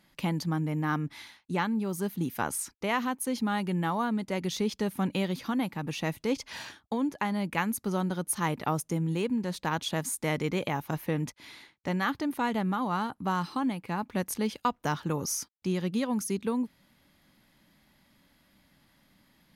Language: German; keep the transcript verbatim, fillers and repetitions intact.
kennt man den Namen Jan-Josef Liefers. Der hat sich mal genauer mit der Geschichte von Erich Honecker beschäftigt und eine ganz besondere Zeit aus dem Leben des Staatschefs der D D R verfilmt. Denn nach dem Fall der Mauer war Honecker plötzlich obdachlos. Die Regierungssiedlung